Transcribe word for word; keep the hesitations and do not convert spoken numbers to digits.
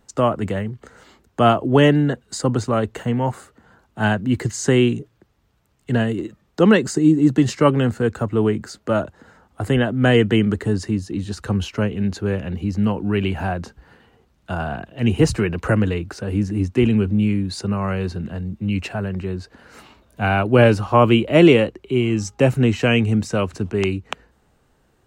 start the game. But when Szoboszlai came off, uh, you could see, you know, Dominic's he, he's been struggling for a couple of weeks, but I think that may have been because he's he's just come straight into it and he's not really had uh, any history in the Premier League. So he's he's dealing with new scenarios and, and new challenges. Uh, whereas Harvey Elliott is definitely showing himself to be